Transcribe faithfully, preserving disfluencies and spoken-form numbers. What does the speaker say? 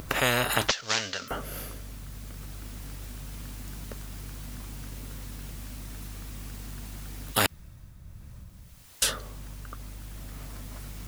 Pair at random.